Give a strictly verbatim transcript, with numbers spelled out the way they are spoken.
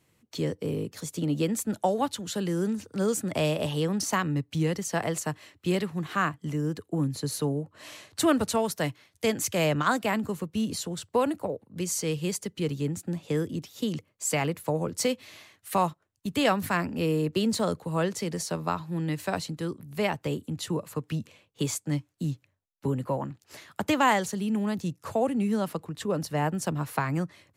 Christine Jensen overtog så ledelsen af haven sammen med Birte, så altså Birte, hun har ledet Odense Zoo. Turen på torsdag, den skal meget gerne gå forbi Zoos Bondegård, hvis heste Birte Jensen havde et helt særligt forhold til, for i det omfang bentøjet kunne holde til det, så var hun før sin død hver dag en tur forbi hestene i Bondegården. Og det var altså lige nogle af de korte nyheder fra kulturens verden, som har fanget